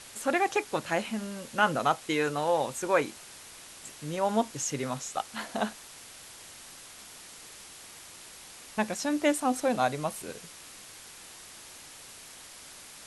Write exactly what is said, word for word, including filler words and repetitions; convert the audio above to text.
それが結構大変なんだなっていうのをすごい身をもって知りました。なんか俊平さんそういうのあります？